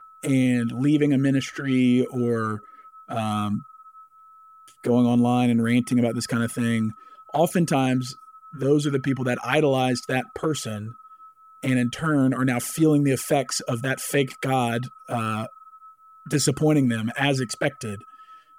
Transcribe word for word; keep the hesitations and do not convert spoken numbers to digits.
and leaving a ministry or um, going online and ranting about this kind of thing, oftentimes those are the people that idolized that person and in turn are now feeling the effects of that fake God uh, disappointing them as expected.